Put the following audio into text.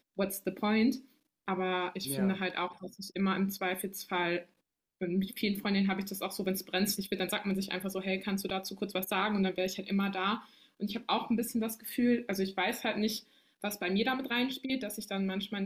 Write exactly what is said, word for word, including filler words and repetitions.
what's the point? Aber ich ja. finde halt auch, dass ich immer im Zweifelsfall, mit vielen Freundinnen habe ich das auch so, wenn es brenzlig wird, dann sagt man sich einfach so, hey, kannst du dazu kurz was sagen? Und dann wäre ich halt immer da. Und ich habe auch ein bisschen das Gefühl, also ich weiß halt nicht, was bei mir damit reinspielt, dass ich dann manchmal